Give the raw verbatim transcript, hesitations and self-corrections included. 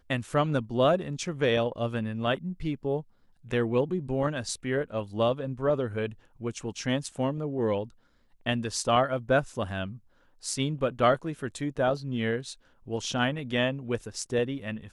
And from the blood and travail of an enlightened people there will be born a spirit of love and brotherhood which will transform the world, and the star of Bethlehem, seen but darkly for two thousand years, will shine again with a steady and